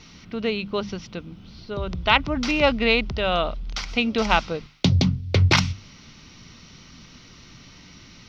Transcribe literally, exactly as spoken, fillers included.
to the ecosystem. So that would be a great uh, thing to happen.